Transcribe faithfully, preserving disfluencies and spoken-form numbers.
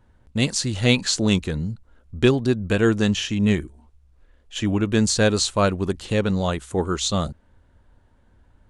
Nancy Hanks Lincoln builded better than she knew. She would have been satisfied with a cabin life for her son.